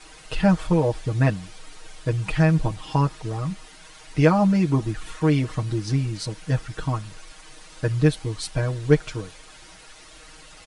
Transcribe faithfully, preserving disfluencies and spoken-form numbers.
careful of your men, encamp on hard ground. The army will be free from disease of every kind, and this will spell victory.